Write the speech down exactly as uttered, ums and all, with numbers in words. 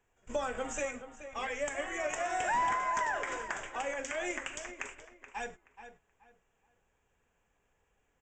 Come on, come sing. All right, yeah, here we go. Yeah! All right, you guys ready? I, I,